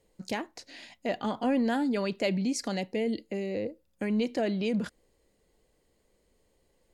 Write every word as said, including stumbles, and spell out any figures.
quatre, euh, en un an, ils ont établi ce qu'on appelle euh, un État libre.